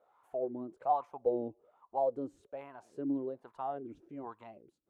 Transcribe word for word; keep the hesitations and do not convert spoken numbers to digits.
four months. College football, while it does span a similar length of time, there's fewer games.